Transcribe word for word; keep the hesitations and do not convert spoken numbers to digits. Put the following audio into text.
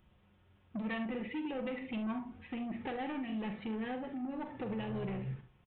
Durante el siglo décimo se instalaron en la ciudad nuevos pobladores.